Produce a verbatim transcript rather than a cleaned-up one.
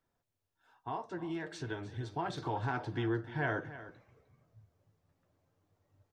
After the accident, his bicycle had to be repaired.